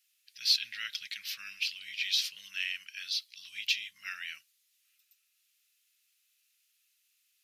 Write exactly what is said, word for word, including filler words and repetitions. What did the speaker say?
This indirectly confirms Luigi's full name as Luigi Mario.